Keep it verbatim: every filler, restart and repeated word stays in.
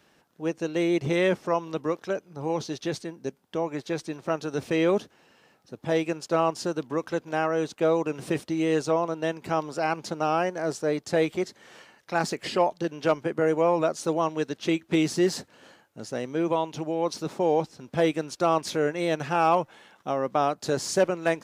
with the lead here from the Brooklet. The horse is just in, the dog is just in front of the field. The Pagan's Dancer, the Brooklet, Narrows Gold and fifty years on, and then comes Antonine as they take it. Classic Shot didn't jump it very well. That's the one with the cheek pieces. As they move on towards the fourth, and Pagan's Dancer and Ian Howe are about uh, seven lengths